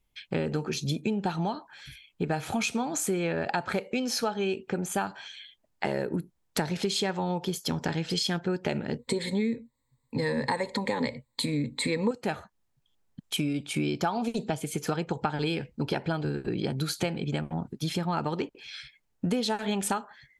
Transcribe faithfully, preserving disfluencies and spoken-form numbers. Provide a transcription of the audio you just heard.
Euh, donc, je dis une par mois. Et ben, franchement, c'est euh, après une soirée comme ça, euh, où tu as réfléchi avant aux questions, tu as réfléchi un peu au thème, tu es venu euh, avec ton carnet, tu, tu es moteur, tu, tu as envie de passer cette soirée pour parler. Donc, il y a plein de, il y a douze thèmes évidemment différents à aborder. Déjà, rien que ça,